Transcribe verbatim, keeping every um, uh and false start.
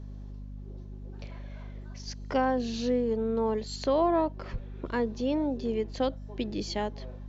скажи ноль сорок один девятьсот пятьдесят